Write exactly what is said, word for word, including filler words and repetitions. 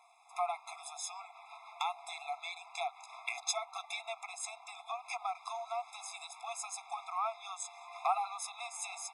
Caracterización ante el América. El Chaco tiene presente el gol que marcó un antes y después hace cuatro años para los celestes.